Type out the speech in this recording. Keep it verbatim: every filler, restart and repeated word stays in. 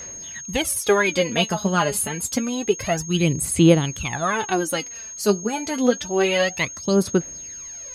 This story didn't make a whole lot of sense to me because we didn't see it on camera. I was like, so when did LaToya get close with